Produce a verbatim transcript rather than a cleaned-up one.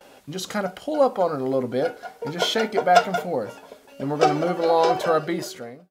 And just kind of pull up on it a little bit and just shake it back and forth. Then we're going to move along to our B string.